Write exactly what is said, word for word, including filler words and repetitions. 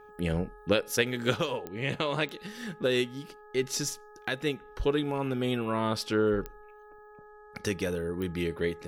you know, let Senga go. You know, like, like it's just, I think putting him on the main roster together would be a great thing.